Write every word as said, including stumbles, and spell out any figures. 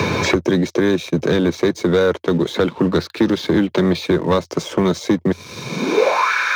Sealt registreerisid L S seitse veoauto, sealhulgas kiiruse ültamisi vastas suunas sõitmist.